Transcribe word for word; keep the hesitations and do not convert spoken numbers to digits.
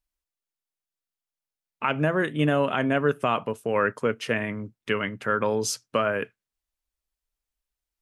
I've never, you know, I never thought before Cliff Chiang doing Turtles, but